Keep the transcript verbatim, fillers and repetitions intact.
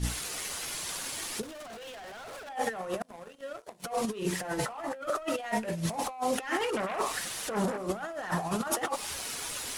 Nhưng mà bây giờ lớn lên rồi, mỗi đứa một công việc rồi, có đứa có gia đình, có con cái nữa, thường thường á là bọn nó sẽ không